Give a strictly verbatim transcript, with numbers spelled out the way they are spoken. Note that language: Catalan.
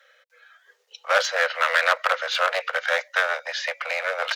Va ser nomenat professor i prefecte de disciplina del